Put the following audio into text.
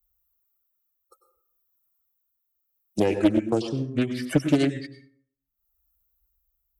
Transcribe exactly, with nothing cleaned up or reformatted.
Yani günlük maaşım bir buçuk Türkiye'deymiş.